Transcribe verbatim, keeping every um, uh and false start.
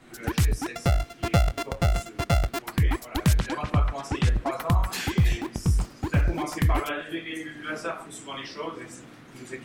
le H S S qui porte ce projet. Voilà, la démarche a commencé il y a trois ans et ça a commencé par le hasard fait souvent les choses. Et